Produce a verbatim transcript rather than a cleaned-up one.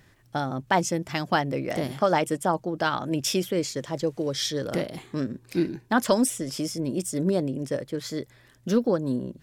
呃半身瘫痪的人，后来一直照顾到你七岁时他就过世了。对，嗯嗯。然后从此其实你一直面临着，就是如果你